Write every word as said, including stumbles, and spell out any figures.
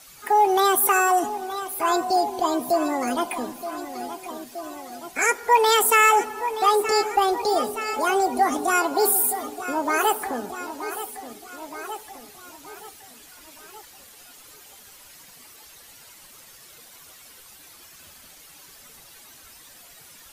को नया साल ट्वेंटी ट्वेंटी मुबारक हो। आपको नया साल ट्वेंटी ट्वेंटी यानी दो हज़ार बीस मुबारक हो।